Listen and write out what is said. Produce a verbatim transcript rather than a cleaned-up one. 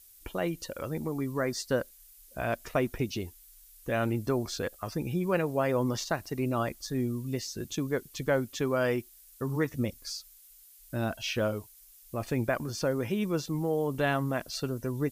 Plato, I think when we raced at uh, Clay Pigeon down in Dorset, I think he went away on the Saturday night to listen to go to go to a, a Rhythmics uh, show. I think that was so he was more down that sort of the